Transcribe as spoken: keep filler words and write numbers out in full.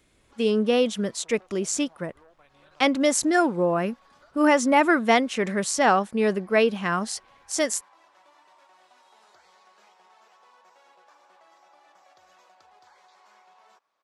the engagement strictly secret, and Miss Milroy, who has never ventured herself near the great house since